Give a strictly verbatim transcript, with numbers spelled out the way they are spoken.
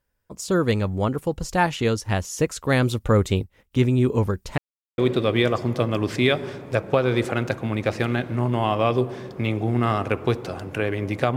A serving of wonderful pistachios has six grams of protein, giving you over ten. Hoy todavía la Junta de Andalucía, después de diferentes comunicaciones, no nos ha dado ninguna respuesta. Reivindicamos